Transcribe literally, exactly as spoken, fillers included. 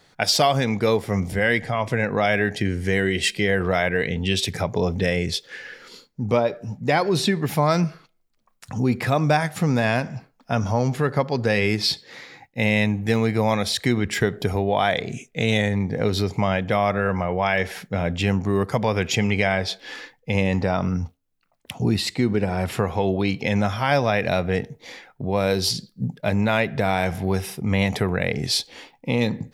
I saw him go from very confident rider to very scared rider in just a couple of days. But that was super fun. We come back from that. I'm home for a couple of days. And then we go on a scuba trip to Hawaii. And it was with my daughter, my wife, uh, Jim Brewer, a couple other chimney guys. And um, we scuba dive for a whole week. And the highlight of it was a night dive with manta rays. And